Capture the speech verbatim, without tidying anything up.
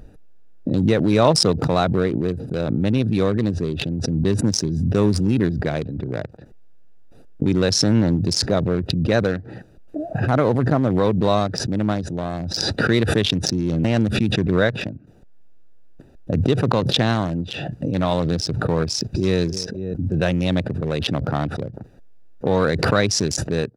And yet we also collaborate with uh, many of the organizations and businesses those leaders guide and direct. We listen and discover together how to overcome the roadblocks, minimize loss, create efficiency, and plan the future direction. A difficult challenge in all of this, of course, is the dynamic of relational conflict, or a crisis that